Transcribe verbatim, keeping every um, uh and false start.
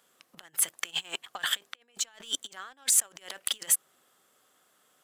बन सकते हैं और खित्ते में जारी ईरान और सऊदी अरब की